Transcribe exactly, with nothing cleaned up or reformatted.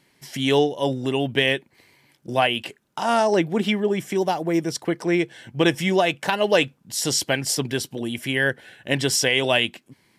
feel a little bit like, uh, like, would he really feel that way this quickly? But if you, like, kind of, like, suspend some disbelief here and just say, like,